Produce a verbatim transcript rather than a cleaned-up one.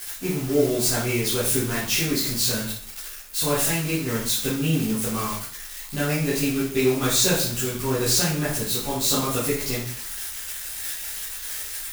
Even walls have ears where Fu Manchu is concerned, so I feigned ignorance of the meaning of the mark, knowing that he would be almost certain to employ the same methods upon some other victim.